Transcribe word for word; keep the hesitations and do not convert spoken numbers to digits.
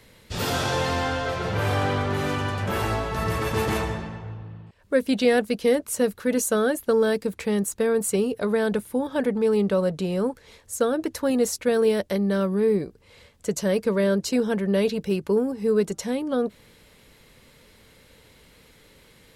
Refugee advocates have criticised the lack of transparency around a four hundred million dollars deal signed between Australia and Nauru to take around two hundred eighty people who were detained long